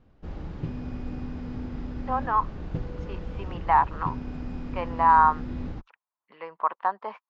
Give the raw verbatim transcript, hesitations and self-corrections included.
No, no, sí, similar, ¿no? Que la, lo importante es